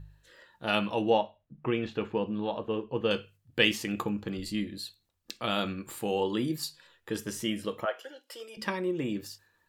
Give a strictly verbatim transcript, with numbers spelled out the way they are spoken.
um, are what Green Stuff World and a lot of the other basing companies use um, for leaves, because the seeds look like little teeny tiny leaves.